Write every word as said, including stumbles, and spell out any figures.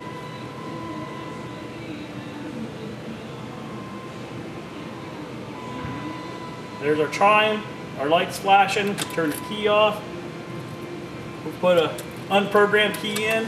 There's our chime, our light's flashing. Turn the key off. We'll put a unprogrammed key in.